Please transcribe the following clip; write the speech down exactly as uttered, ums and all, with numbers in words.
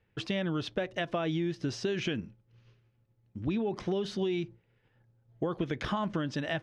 Understand and respect F I U's decision. We will closely work with the conference and F